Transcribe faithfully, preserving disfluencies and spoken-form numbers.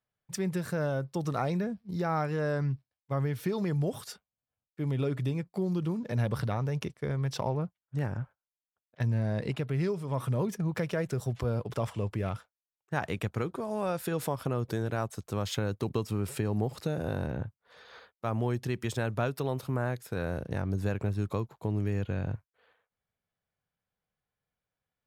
twintig uh, tot een einde. Jaar uh, waar weer veel meer mocht. Veel meer leuke dingen konden doen. En hebben gedaan, denk ik, uh, met z'n allen. Ja. En uh, ik heb er heel veel van genoten. Hoe kijk jij terug op, uh, op het afgelopen jaar? Ja, ik heb er ook wel uh, veel van genoten, inderdaad. Het was uh, top dat we veel mochten. Uh, een paar mooie tripjes naar het buitenland gemaakt. Uh, ja, met werk natuurlijk ook. We konden weer... Uh,